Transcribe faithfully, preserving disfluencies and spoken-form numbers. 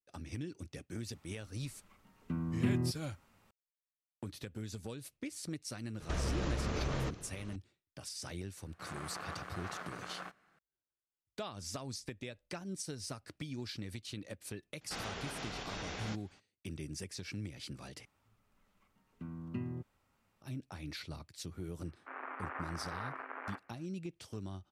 am Himmel und der böse Bär rief: Jetzt! Und der böse Wolf biss mit seinen rasiermesserscharfen Zähnen das Seil vom Kloßkatapult durch. Da sauste der ganze Sack Bio-Schneewittchenäpfel, extra giftig, aber Bio, in den sächsischen Märchenwald. Ein Einschlag zu hören, und man sah, wie einige Trümmer